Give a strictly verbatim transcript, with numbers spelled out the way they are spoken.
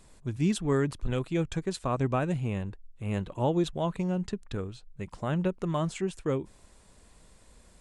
With these words, Pinocchio took his father by the hand, and, always walking on tiptoes, they climbed up the monster's throat